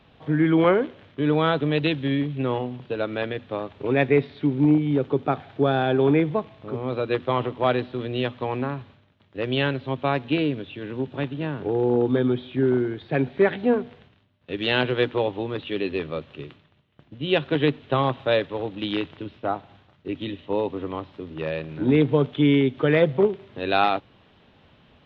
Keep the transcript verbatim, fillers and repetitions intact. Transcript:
Plus loin? Plus loin que mes débuts, non, c'est la même époque. On a des souvenirs que parfois l'on évoque. Oh, ça dépend, je crois, des souvenirs qu'on a. Les miens ne sont pas gais, monsieur, je vous préviens. Oh, mais monsieur, ça ne fait rien. Eh bien, je vais pour vous, monsieur, les évoquer. Dire que j'ai tant fait pour oublier tout ça et qu'il faut que je m'en souvienne. N'évoquez que les bons. Hélas,